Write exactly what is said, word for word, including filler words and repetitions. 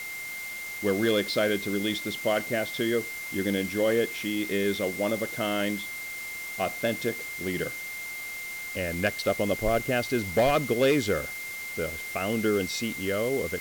We're really excited to release this podcast to you. You're going to enjoy it. She is a one-of-a-kind, authentic leader. And next up on the podcast is Bob Glazer, the founder and C E O of